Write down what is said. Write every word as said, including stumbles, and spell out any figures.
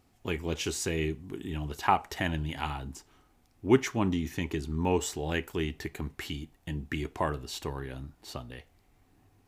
like let's just say, you know, the top ten in the odds, which one do you think is most likely to compete and be a part of the story on Sunday?